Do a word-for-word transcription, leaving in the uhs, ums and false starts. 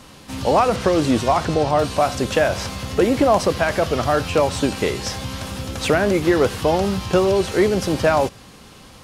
A lot of pros use lockable hard plastic chests, but you can also pack up in a hard shell suitcase. Surround your gear with foam, pillows, or even some towels.